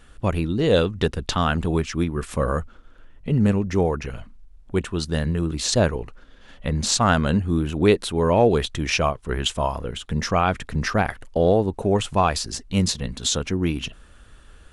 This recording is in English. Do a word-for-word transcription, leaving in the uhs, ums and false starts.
but he lived at the time to which we refer in Middle Georgia, which was then newly settled, and Simon, whose wits were always too sharp for his father's, contrived to contract all the coarse vices incident to such a region.